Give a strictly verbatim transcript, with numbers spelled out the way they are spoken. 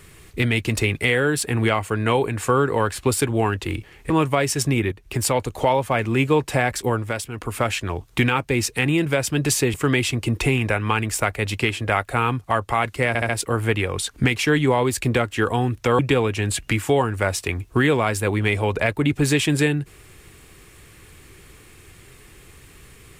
It may contain errors, and we offer no inferred or explicit warranty. If advice is needed, consult a qualified legal, tax, or investment professional. Do not base any investment decision information contained on mining stock education dot com, our podcasts, or videos. Make sure you always conduct your own thorough diligence before investing. Realize that we may hold equity positions in